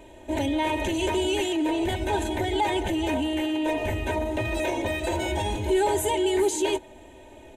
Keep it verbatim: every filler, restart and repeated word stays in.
पलाकेगी मीना पख पलाकेगी योजली उशी